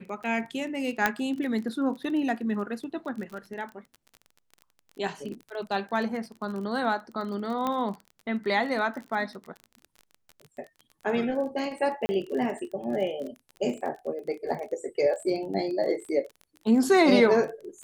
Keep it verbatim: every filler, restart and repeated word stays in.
a cada quien, de que cada quien implemente sus opciones y la que mejor resulte, pues mejor será, pues. Y así, sí. Pero tal cual es eso, cuando uno debate, cuando uno emplea el debate es para eso, pues. A mí me gustan esas películas así como de esas, pues, de que la gente se queda así en una isla desierta. ¿En serio? Entonces,